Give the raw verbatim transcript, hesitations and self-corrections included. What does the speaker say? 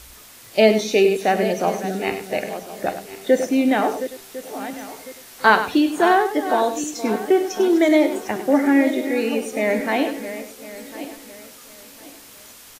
And shade seven is also the max there. So, just so you know. Uh, pizza defaults to fifteen minutes at four hundred degrees Fahrenheit.